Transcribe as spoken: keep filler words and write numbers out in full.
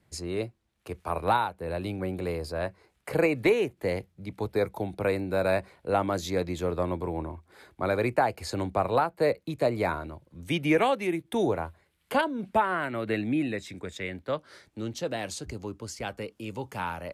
che parlate la lingua inglese, credete di poter comprendere la magia di Giordano Bruno, ma la verità è che se non parlate italiano, vi dirò addirittura campano del millecinquecento, non c'è verso che voi possiate evocare